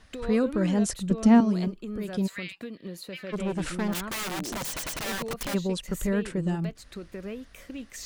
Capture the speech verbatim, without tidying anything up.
Preobrazhensk battalion breaking with the French guards, cables prepared for them.